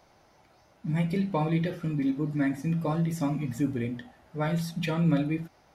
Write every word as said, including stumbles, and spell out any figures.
Michael Paoletta from "Billboard" magazine called the song "exuberant", whilst John Mulvey from